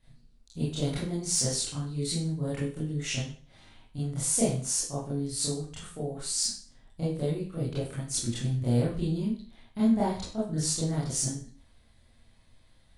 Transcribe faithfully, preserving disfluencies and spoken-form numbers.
The gentlemen insist on using the word revolution in the sense of a resort to force, a very great difference between their opinion and that of Mister Madison.